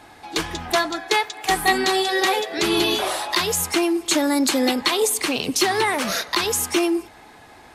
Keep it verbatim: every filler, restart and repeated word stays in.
You could double dip, cause I know you like me. Ice cream, chillin', chillin', ice cream, chillin', ice cream.